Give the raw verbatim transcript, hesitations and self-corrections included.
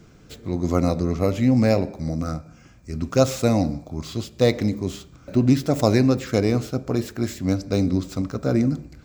pelo governador Jorginho Melo, como na educação, cursos técnicos. Tudo isso está fazendo a diferença para esse crescimento da indústria de Santa Catarina.